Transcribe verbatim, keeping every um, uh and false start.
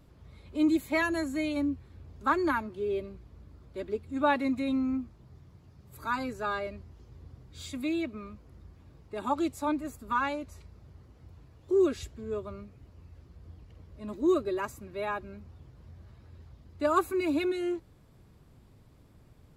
In die Ferne sehen, wandern gehen, der Blick über den Dingen, frei sein, schweben, der Horizont ist weit, Ruhe spüren, in Ruhe gelassen werden, der offene Himmel,